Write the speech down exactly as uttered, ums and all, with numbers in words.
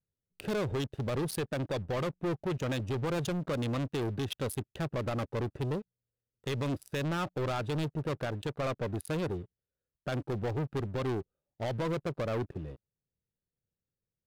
ଅକ୍ଷର ହୋଇଥିବାରୁ ସେ ତାଙ୍କ ବଡ଼ ପୁଅକୁ ଜଣେ ଯୁବରାଜଙ୍କ ନିମନ୍ତେ ଉଦ୍ଦିଷ୍ଟ ଶିକ୍ଷା ପ୍ରଦାନ କରୁଥିଲେ ଏବଂ ସେନା ଓ ରାଜନୈତିକ କାର୍ଯ୍ୟକଳାପ ବିଷୟରେ ତାଙ୍କୁ ବହୁ ପୂର୍ବରୁ ଅବଗତ କରାଉଥିଲେ।